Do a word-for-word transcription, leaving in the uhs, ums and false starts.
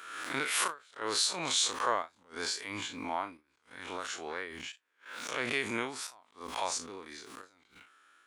And at first, I was so much surprised by this ancient monument of intellectual age that I gave no thought to the possibilities it presented.